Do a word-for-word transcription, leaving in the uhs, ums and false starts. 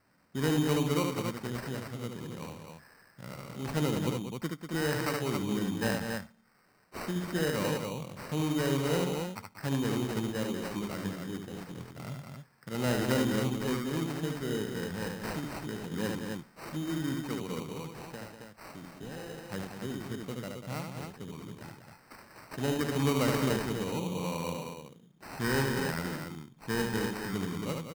이런 정도로 가볍게 생각하거든요. 어, 우선은 뭐, 어떻게 하고 있는데 실제로 성경에 악한 영이 존재하고 있음을 알게 되고 있지 않습니까? 그러나 이런 영적인 세계에 대해 실제는 신비적으로도 시작하게 발전이 있을 것 같아 봅니다. 지난주 본문 말씀에서도 어, 죄에 대한 죄에 대해 지는 것,